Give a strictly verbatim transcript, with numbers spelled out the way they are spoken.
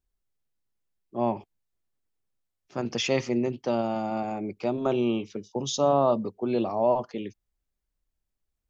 اه. فانت شايف ان انت مكمل في الفرصة بكل العوائق اللي